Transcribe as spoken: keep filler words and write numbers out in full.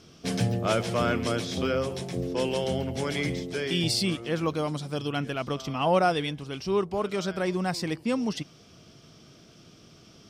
Y sí, es lo que vamos a hacer durante la próxima hora de Vientos del Sur, porque os he traído una selección musical